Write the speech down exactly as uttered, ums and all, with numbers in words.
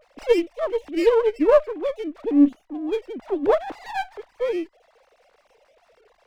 Please let us know if you are from Wizard King's. Listen to what I have to say.